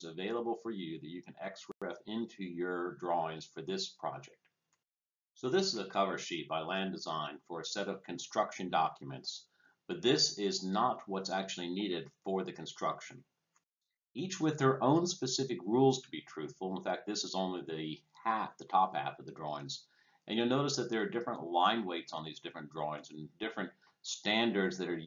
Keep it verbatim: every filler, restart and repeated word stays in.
available for you that you can X R E F into your drawings for this project. So this is a cover sheet by Land Design for a set of construction documents, but this is not what's actually needed for the construction. Each with their own specific rules to be truthful. In fact, this is only the half, the top half of the drawings. And you'll notice that there are different line weights on these different drawings and different standards that are